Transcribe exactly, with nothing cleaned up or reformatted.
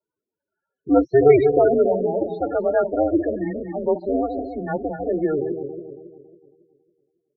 La seva història d'amor s'acabarà tràgicament amb el seu assassinat exterior.